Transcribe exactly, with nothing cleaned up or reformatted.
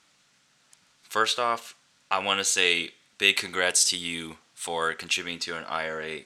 First off, I want to say big congrats to you for contributing to an I R A